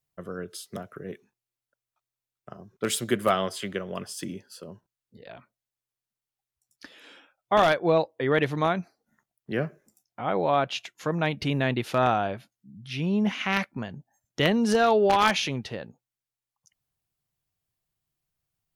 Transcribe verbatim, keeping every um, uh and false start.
However, it's not great. Um, there's some good violence you're going to want to see. So yeah. All right. Well, are you ready for mine? Yeah. I watched from nineteen ninety-five, Gene Hackman, Denzel Washington.